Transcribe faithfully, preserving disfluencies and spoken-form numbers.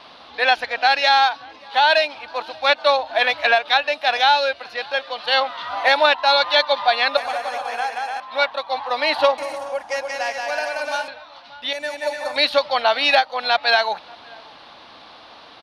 de la secretaria Karen y por supuesto el, el alcalde encargado y el presidente del consejo, hemos estado aquí acompañando para reiterar nuestro compromiso, porque la escuela normal tiene un compromiso con la vida, con la pedagogía.